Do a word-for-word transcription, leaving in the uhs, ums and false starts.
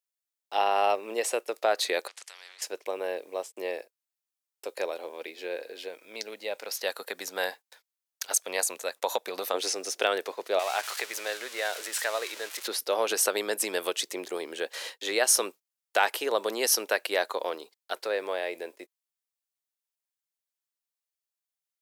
A mne sa to páči, ako to tam je vysvetlené, vlastne to Keller hovorí, že, že my ľudia proste ako keby sme, aspoň ja som to tak pochopil, dúfam, že som to správne pochopil, ale ako keby sme ľudia získavali identitu z toho, že sa vymedzíme voči tým druhým, že, že ja som taký, lebo nie som taký ako oni. A to je moja identita.